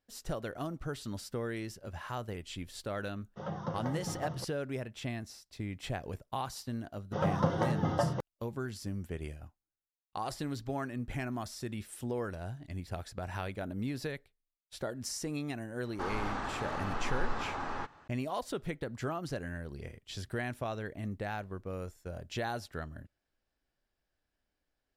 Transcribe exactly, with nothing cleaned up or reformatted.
tell their own personal stories of how they achieved stardom. On this episode, we had a chance to chat with Austin of the band Limbs over Zoom video. Austin was born in Panama City, Florida, and he talks about how he got into music, started singing at an early age in the church, and he also picked up drums at an early age. His grandfather and dad were both uh, jazz drummers.